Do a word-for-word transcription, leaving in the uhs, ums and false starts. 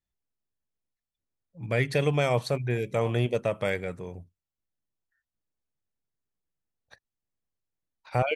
भाई चलो मैं ऑप्शन दे देता हूँ, नहीं बता पाएगा तो। हार्ट